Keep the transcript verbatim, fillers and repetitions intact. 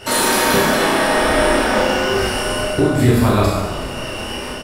Und wir verlassen.